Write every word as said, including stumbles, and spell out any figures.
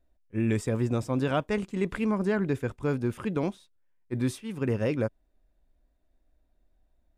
Le service d'incendie rappelle qu'il est primordial de faire preuve de prudence et de suivre les règles